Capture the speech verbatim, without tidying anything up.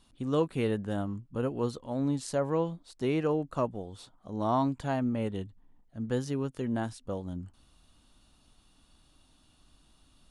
He located them, but it was only several staid-old couples, a long time mated, and busy with their nest building.